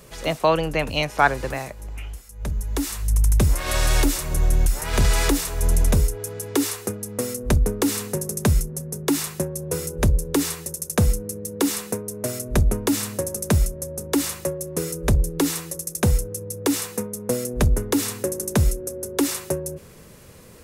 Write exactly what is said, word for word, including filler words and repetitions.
and folding them inside of the back.